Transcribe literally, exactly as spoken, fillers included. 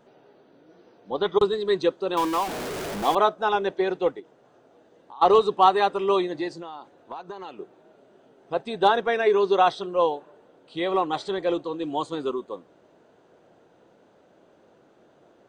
మొదటి రోజు నుంచి మేము చెప్తూనే ఉన్నాం, నవరత్నాలు అనే పేరుతోటి ఆ రోజు పాదయాత్రలో ఈయన చేసిన వాగ్దానాలు ప్రతి దానిపైన ఈరోజు రాష్ట్రంలో కేవలం నష్టమే కలుగుతుంది, మోసమే జరుగుతుంది.